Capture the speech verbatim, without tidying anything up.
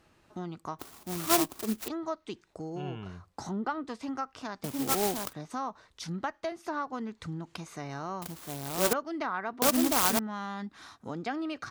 그러니까 살이 좀 찐 것도 있고 음. 건강도 생각해야 되고 생각해야 그래서 줌바 댄스 학원을 등록했어요. 했어요. 여러 군데 알아보긴 했지만 원장님이